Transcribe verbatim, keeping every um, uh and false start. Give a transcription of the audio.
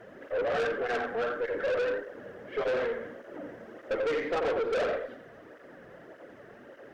a large map marked in color showing at least some of the sites.